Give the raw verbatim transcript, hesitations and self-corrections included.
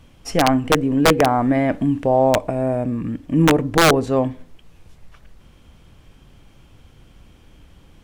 sia anche di un legame un po' ehm, morboso.